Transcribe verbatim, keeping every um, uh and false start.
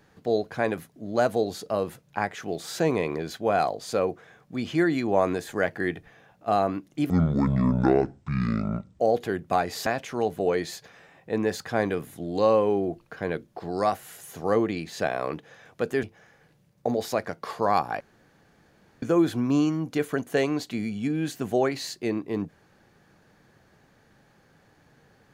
kind of levels of actual singing as well. So we hear you on this record, um, even when you're not being altered by natural voice in this kind of low, kind of gruff, throaty sound, but there's almost like a cry. Do those mean different things? Do you use the voice in, in